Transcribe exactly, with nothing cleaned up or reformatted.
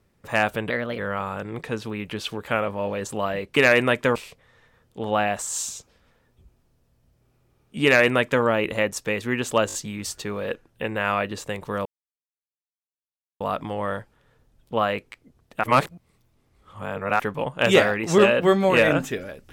happened earlier on, because we just were kind of always like, you know, in like the less, you know, in like the right headspace. We were just less used to it, and now I just think we're a lot more like uncomfortable, as yeah, I already we're, said. We're more yeah. into it.